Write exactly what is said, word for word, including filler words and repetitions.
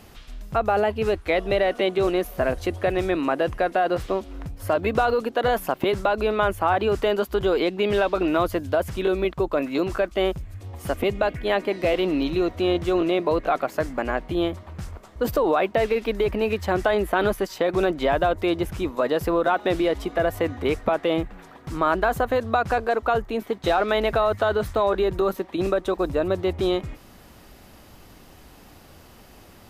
अब हालांकि वे कैद में रहते हैं जो उन्हें संरक्षित करने में मदद करता है दोस्तों। सभी बाघों की तरह सफ़ेद बाघ भी मांसाहारी होते हैं दोस्तों, जो एक दिन में लगभग नौ से दस किलो मीट को कंज्यूम करते हैं। सफ़ेद बाघ की आंखें गहरी नीली होती हैं जो उन्हें बहुत आकर्षक बनाती हैं। दोस्तों व्हाइट टाइगर की देखने की क्षमता इंसानों से छः गुना ज़्यादा होती है, जिसकी वजह से वो रात में भी अच्छी तरह से देख पाते हैं। मादा सफ़ेद बाघ का गर्भकाल तीन से चार महीने का होता है दोस्तों, और ये दो से तीन बच्चों को जन्म देती हैं।